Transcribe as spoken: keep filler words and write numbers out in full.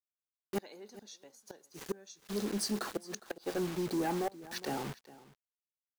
Ihre ältere Schwester ist die Hörspiel- und Synchronsprecherin Lydia Morgenstern.